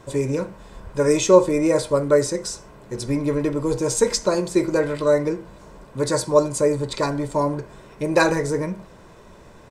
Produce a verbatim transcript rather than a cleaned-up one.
of area. The ratio of area is one by six. It's been given to you because there are six times the equilateral triangle which are small in size, which can be formed in that hexagon.